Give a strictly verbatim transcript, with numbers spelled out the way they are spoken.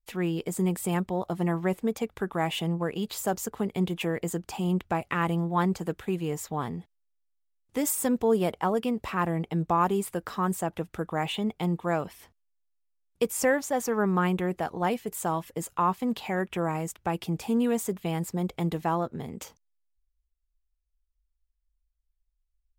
three is an example of an arithmetic progression where each subsequent integer is obtained by adding one to the previous one. This simple yet elegant pattern embodies the concept of progression and growth. It serves as a reminder that life itself is often characterized by continuous advancement and development.